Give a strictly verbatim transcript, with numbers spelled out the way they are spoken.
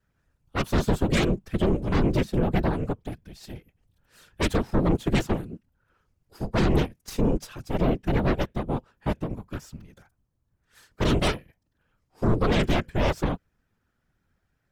앞서 수석이 대정군인 지시록에도 언급됐듯이 애초 후금 측에서는 국왕의 친자제를 데려가겠다고 했던 것 같습니다. 그런데 후금을 대표해서